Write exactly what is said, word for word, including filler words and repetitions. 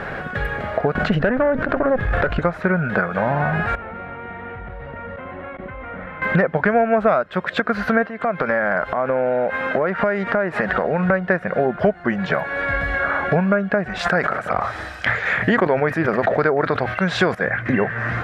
こっち左側行ったところだった気がするんだよな。ね、ポケモンもさ、ちょくちょく進めていかんとね、あの Wi-Fi 対戦とかオンライン対戦、おポップいいんじゃん。オンライン対戦したいからさ、いいこと思いついたぞ。ここで俺と特訓しようぜ。いいよ。